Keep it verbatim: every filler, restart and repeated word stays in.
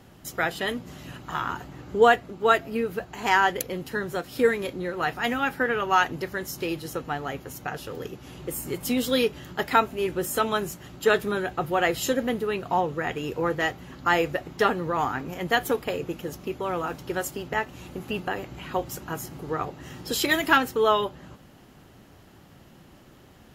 expression, uh, what what you've had in terms of hearing it in your life. I know I've heard it a lot in different stages of my life, especially. It's, it's usually accompanied with someone's judgment of what I should have been doing already, or that I've done wrong. And that's okay, because people are allowed to give us feedback, and feedback helps us grow. So share in the comments below